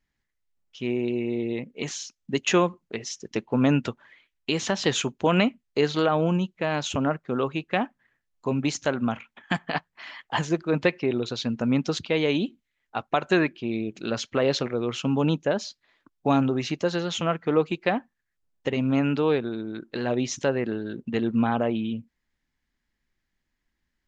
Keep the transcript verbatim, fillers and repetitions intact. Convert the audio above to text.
que es, de hecho, este, te comento, esa se supone es la única zona arqueológica con vista al mar. Haz de cuenta que los asentamientos que hay ahí, aparte de que las playas alrededor son bonitas, cuando visitas esa zona arqueológica, tremendo el, la vista del, del mar ahí.